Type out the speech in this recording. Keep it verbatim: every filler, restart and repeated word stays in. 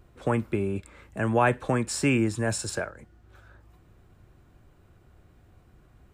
point B and why point C is necessary.